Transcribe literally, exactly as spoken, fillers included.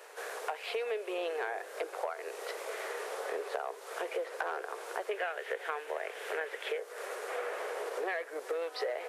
a human being are important. And so, I guess, I don't know. I think I was a tomboy when I was a kid. And then I grew boobs, eh?